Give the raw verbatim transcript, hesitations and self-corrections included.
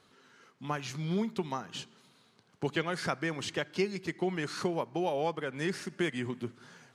mas muito mais. Porque nós sabemos que aquele que começou a boa obra nesse período